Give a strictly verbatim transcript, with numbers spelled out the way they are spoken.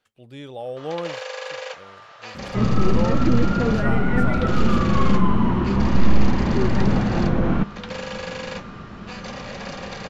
explodir lá ao longe.